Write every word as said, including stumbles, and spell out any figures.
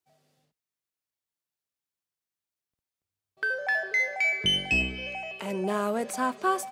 And now it's half past